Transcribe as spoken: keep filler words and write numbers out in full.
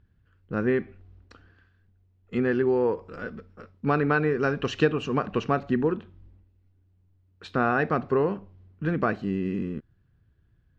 Δηλαδή είναι λίγο money money, δηλαδή το σκέτο, το Smart Keyboard στα iPad Pro δεν υπάρχει